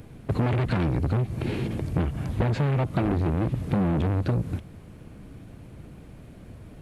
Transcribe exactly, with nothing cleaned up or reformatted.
kemerdekaan gitu kan. Nah, yang saya harapkan di sini pengunjung itu